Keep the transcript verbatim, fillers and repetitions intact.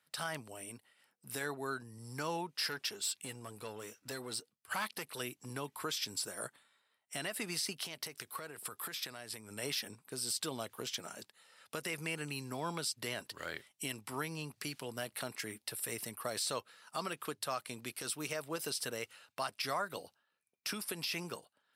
time, Wayne, there were no churches in Mongolia. There was practically no Christians there. And F E B C can't take the credit for Christianizing the nation because it's still not Christianized. But they've made an enormous dent right. in bringing people in that country to faith in Christ. So I'm going to quit talking because we have with us today Bot Jargal Tufen Shingle.